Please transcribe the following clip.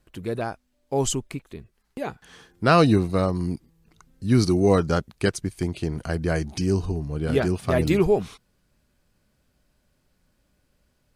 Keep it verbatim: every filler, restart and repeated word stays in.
together also kicked in. Yeah. Now you've um, used the word that gets me thinking, uh, the ideal home or the yeah, ideal family. The ideal home.